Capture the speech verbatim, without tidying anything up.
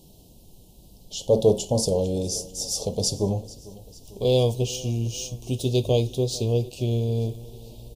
Je sais pas, toi, tu penses que ça aurait- ça serait passé comment? Ouais, en vrai, je suis je suis plutôt d'accord avec toi. C'est vrai que